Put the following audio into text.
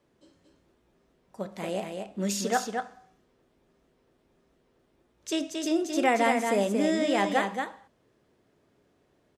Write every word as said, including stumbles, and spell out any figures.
答え、むしろ。ちちんちららんせぬやが。